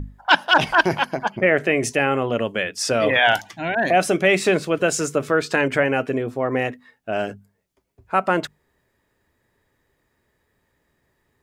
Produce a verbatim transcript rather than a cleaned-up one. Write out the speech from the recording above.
pare things down a little bit. So yeah, all right. Have some patience with us. This is the first time trying out the new format. Uh, hop on.